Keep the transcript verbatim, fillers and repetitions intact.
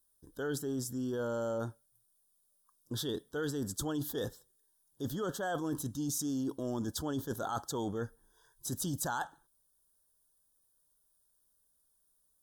Thursday's the uh, shit. Thursday's the twenty-fifth. If you are traveling to D C on the twenty-fifth of October to T-Tot,